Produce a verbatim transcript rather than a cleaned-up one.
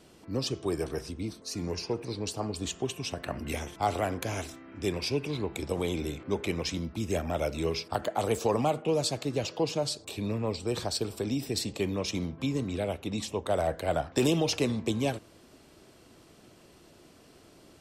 no se puede recibir si nosotros no estamos dispuestos a cambiar, a arrancar de nosotros lo que duele, lo que nos impide amar a Dios, a, a reformar todas aquellas cosas que no nos deja ser felices y que nos impide mirar a Cristo cara a cara. Tenemos que empeñar